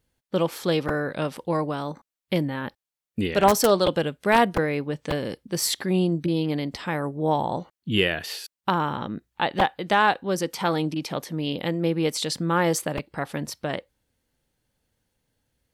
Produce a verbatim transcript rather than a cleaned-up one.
little flavor of Orwell in that. Yeah. But also a little bit of Bradbury with the, the screen being an entire wall. Yes. Um, I, that that was a telling detail to me, and maybe it's just my aesthetic preference, but